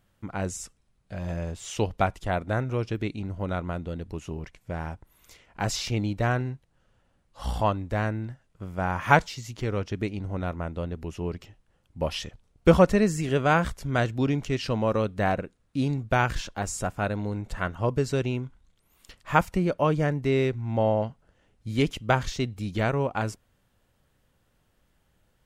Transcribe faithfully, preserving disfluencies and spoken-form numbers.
از صحبت کردن راجع به این هنرمندان بزرگ و از شنیدن، خواندن و هر چیزی که راجع به این هنرمندان بزرگ باشه. به خاطر ضیق وقت مجبوریم که شما را در این بخش از سفرمون تنها بذاریم. هفته آینده ما یک بخش دیگر رو از